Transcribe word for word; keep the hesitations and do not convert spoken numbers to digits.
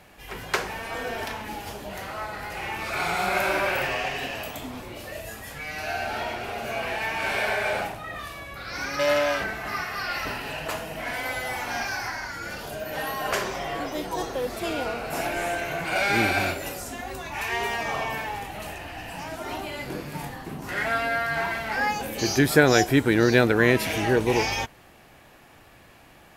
They do sound like people. You know, down the ranch, if you hear a little